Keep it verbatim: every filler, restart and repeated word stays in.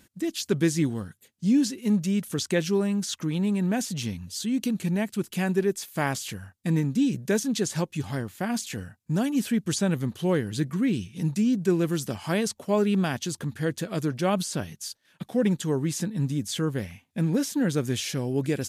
Ditch the busy work. Use Indeed for scheduling, screening, and messaging so you can connect with candidates faster. And Indeed doesn't just help you hire faster. ninety-three percent of employers agree Indeed delivers the highest quality matches compared to other job sites, according to a recent Indeed survey. And listeners of this show will get a